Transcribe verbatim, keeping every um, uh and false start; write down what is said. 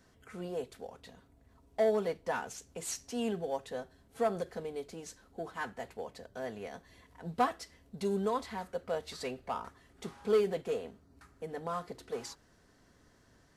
create water. All it does is steal water from the communities who had that water earlier, but do not have the purchasing power to play the game in the marketplace.